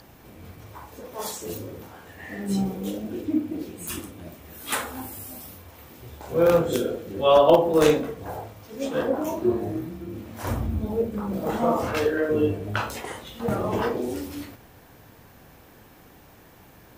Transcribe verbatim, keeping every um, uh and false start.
C'est possible. Well, well, hopefully. Early.